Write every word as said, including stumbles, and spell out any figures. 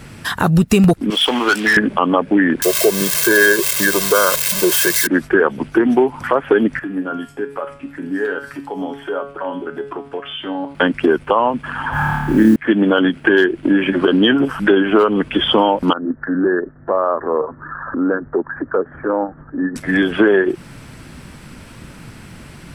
à Butembo. Nous sommes venus en appui au comité urbain de sécurité à Butembo face à une criminalité particulière qui commençait à prendre des proportions inquiétantes. Une criminalité juvénile, des jeunes qui sont manipulés par l'intoxication utilisée